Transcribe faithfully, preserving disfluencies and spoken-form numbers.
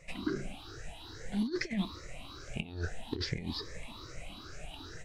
Look at him. Yeah, there's hands.